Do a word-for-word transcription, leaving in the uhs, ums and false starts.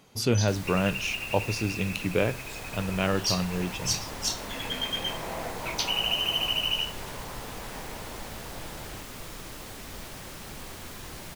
It also has branch offices in Quebec and the Maritime regions.